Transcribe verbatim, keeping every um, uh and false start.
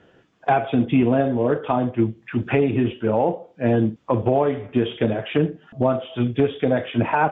absentee landlord time to, to pay his bill and avoid disconnection. Once the disconnection happens,